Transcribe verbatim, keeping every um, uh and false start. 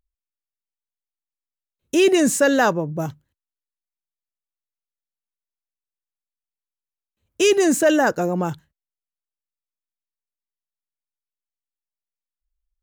Idin Sallah Babba. Idin Sallah ƙarama.